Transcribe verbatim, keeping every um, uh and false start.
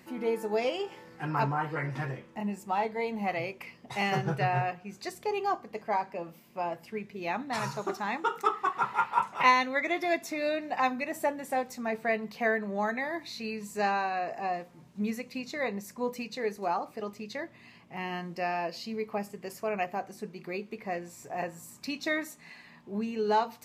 a few days away. And my uh, migraine headache. And his migraine headache. And uh, he's just getting up at the crack of uh, three p m Manitoba time. And we're going to do a tune. I'm going to send this out to my friend Karen Warner. She's uh, a music teacher and a school teacher as well, fiddle teacher. And uh, she requested this one, and I thought this would be great because as teachers, we love